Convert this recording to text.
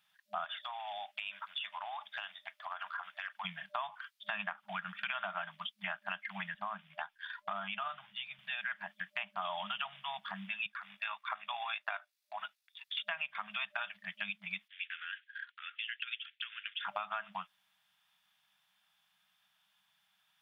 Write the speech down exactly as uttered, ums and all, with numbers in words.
시도 게임 방식으로 이산화탄소 섹터가 좀 강세를 보이면서 시장의 낙폭을 좀 줄여나가는 모습이 나타나주고 있는 상황입니다. 어, 이런 움직임들을 봤을 때 어, 어느 정도 반등이 강도, 강도에 따라 어느 시장의 강도에 따라 좀 결정이 되겠습니다만 어, 기술적인 저점을 좀 잡아간 것.